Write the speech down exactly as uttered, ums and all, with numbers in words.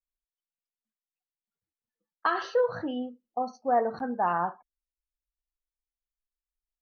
Allwch chi, os gwelwch yn dda,